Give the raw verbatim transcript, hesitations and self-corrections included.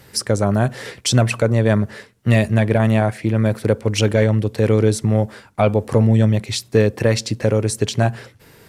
wskazane, czy na przykład, nie wiem, nagrania, filmy, które podżegają do terroryzmu albo promują jakieś te treści terrorystyczne.